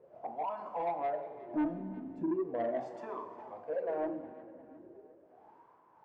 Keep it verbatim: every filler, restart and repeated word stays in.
one over two minus two. Okay, lên.